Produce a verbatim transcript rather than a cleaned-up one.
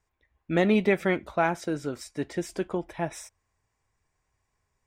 Many different classes of statistical tests